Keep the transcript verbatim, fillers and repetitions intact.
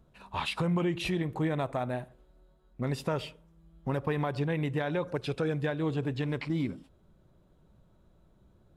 Acho que më rikëshirim ku janë ata ne. Më në qëtash, unë e po imaginoj një dialog, po që to janë dialogjet e Gjennet Live.